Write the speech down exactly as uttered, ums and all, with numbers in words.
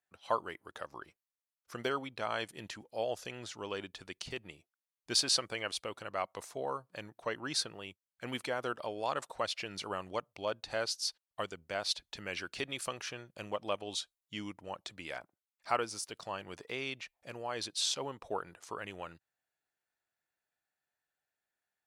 heart rate recovery. From there, we dive into all things related to the kidney. This is something I've spoken about before and quite recently, and we've gathered a lot of questions around what blood tests are the best to measure kidney function and what levels you would want to be at. How does this decline with age, and why is it so important for anyone?